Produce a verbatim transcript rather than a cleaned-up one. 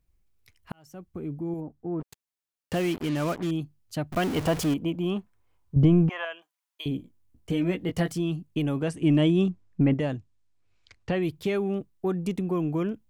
Ha sappo e go'o Aut tawi ina waɗi cappanɗe tati e ɗiɗi dingiral e temerɗe tati e nogas e nayi medal. Tawi kewu udditgol ngol